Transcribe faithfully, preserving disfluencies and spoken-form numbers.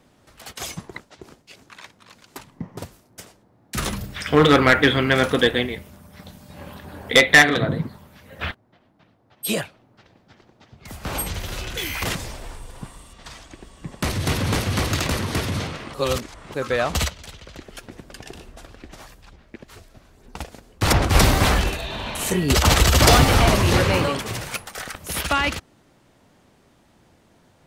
Hold कर Mattis, हमने मेरे को देखा ही नहीं। एक टैग लगा दे। Here. कोई पे आओ। Three. One enemy remaining. Spike.